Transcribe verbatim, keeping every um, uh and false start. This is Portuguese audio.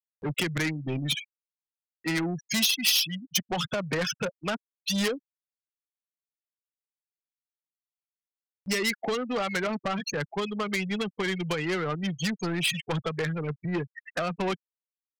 eu quebrei um deles, eu fiz xixi de porta aberta na pia. E aí, quando a melhor parte é, quando uma menina foi ali no banheiro, ela me viu fazendo xixi de porta aberta na pia, ela falou